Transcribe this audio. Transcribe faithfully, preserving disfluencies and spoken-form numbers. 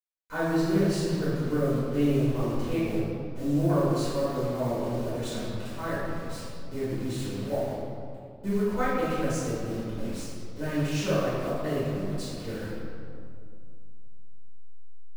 I was near the center of the road, leaning upon the table, and Nora was farther along on the other side of the fireplace, near the eastern wall. We were quite interested in the place, and I am sure I felt anything but secure.